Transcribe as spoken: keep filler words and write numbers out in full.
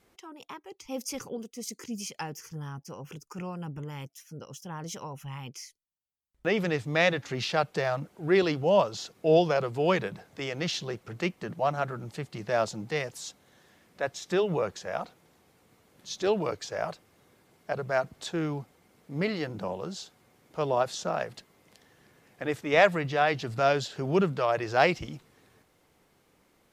Tony Abbott heeft zich ondertussen kritisch uitgelaten over het coronabeleid van de Australische overheid. Even if mandatory shutdown really was all that avoided the initially predicted one hundred fifty thousand deaths, that still works out, still works out at about two million dollars per life saved. And if the average age of those who would have died is eighty,